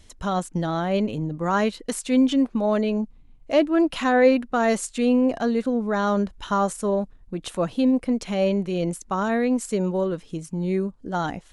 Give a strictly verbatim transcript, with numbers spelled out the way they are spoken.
past nine in the bright, astringent morning, Edwin carried by a string a little round parcel which for him contained the inspiring symbol of his new life.